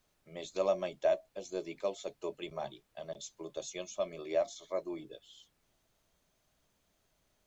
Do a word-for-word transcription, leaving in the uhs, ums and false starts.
Més de la meitat es dedica al sector primari, en explotacions familiars reduïdes.